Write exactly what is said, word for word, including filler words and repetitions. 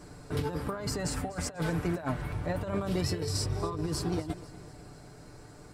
The price is four seventy lang. Ito naman, this is obviously an